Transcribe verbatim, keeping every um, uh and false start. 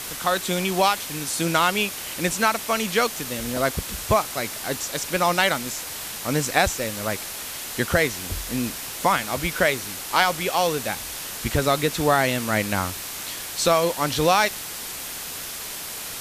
the cartoon you watched and the tsunami, and it's not a funny joke to them. And you're like, what the fuck? Like, I, I spent all night on this, on this essay, and they're like, you're crazy. And fine, I'll be crazy. I'll be all of that, because I'll get to where I am right now. So on July